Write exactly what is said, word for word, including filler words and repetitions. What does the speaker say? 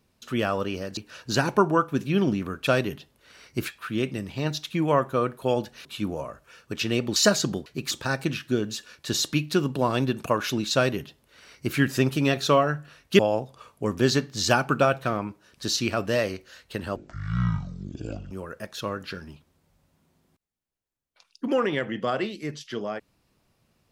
reality heads. Zappar worked with Unilever, cited. If you create an enhanced Q R code called Q R, which enables accessible packaged goods to speak to the blind and partially sighted. If you're thinking X R, give a call or visit zappar dot com to see how they can help your X R journey. Good morning, everybody. It's July